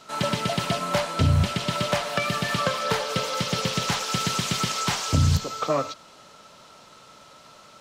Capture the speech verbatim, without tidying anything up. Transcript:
Subconscious.